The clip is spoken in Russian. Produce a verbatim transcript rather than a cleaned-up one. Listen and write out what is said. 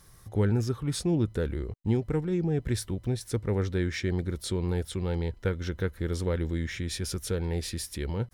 буквально захлестнул Италию. Неуправляемая преступность, сопровождающая миграционное цунами, так же, как и разваливающаяся социальная система,